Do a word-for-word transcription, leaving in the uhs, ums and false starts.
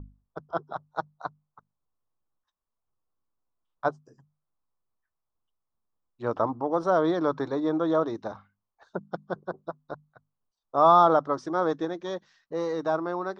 Ah, yo tampoco sabía, lo estoy leyendo ya ahorita. Ah, la próxima vez tiene que eh, darme una